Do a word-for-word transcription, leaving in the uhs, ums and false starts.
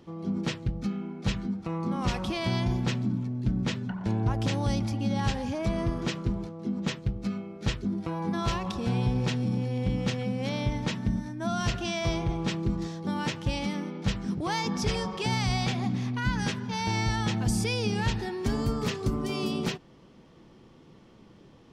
No, I can't. I can't wait to get out of here. No, I can't. No, I can't. No, I can't wait to get out of here. I see you at the